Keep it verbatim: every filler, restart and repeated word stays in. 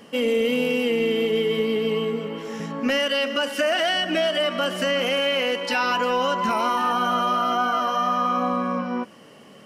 मेरे बसे मेरे बसे चारों धाम।